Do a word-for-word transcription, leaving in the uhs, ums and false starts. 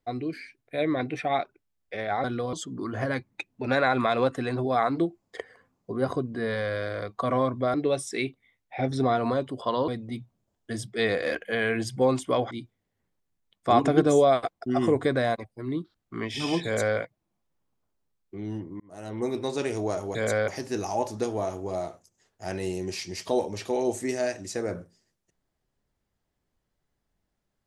ما عندوش فاهم، ما عندوش عقل. آه، عقل اللي هو بيقولها لك بناء على المعلومات اللي هو عنده، وبياخد آه، قرار بقى عنده، بس ايه، حفظ معلومات وخلاص، يديك ريسبونس بقى وحدي. هو فاعتقد بص. هو اخره مم. كده يعني، فاهمني؟ انا مش بص. آه، مم. انا من وجهة نظري هو هو آه، حته العواطف ده هو هو يعني مش مش قوي مش قوي قوي فيها لسبب.